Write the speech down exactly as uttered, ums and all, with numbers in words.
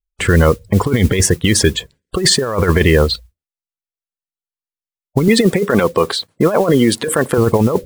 TrueNote, including basic usage, please see our other videos. When using paper notebooks, you might want to use different physical note